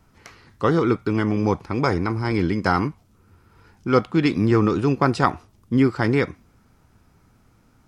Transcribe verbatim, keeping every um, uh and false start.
có hiệu lực từ ngày mùng một tháng bảy năm hai nghìn không trăm lẻ tám. Luật quy định nhiều nội dung quan trọng như khái niệm